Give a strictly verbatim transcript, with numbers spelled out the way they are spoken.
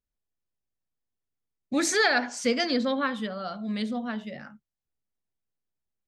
不是，谁跟你说化学了？我没说化学啊。